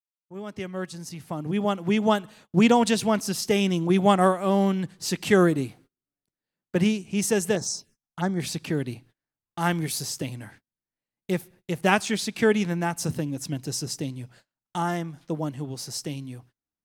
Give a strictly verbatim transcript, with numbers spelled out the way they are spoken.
We want the emergency fund. We want, we want, we don't just want sustaining. We want our own security. But he he says this, I'm your security. I'm your sustainer. If if that's your security, then that's the thing that's meant to sustain you. I'm the one who will sustain you.